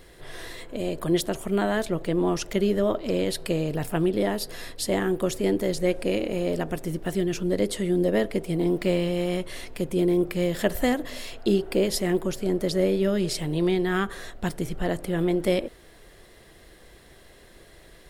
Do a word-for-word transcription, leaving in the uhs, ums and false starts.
Eh, con estas jornadas lo que hemos querido es que las familias sean conscientes de que eh, la participación es un derecho y un deber que tienen que, que tienen que ejercer y que sean conscientes de ello y se animen a participar activamente.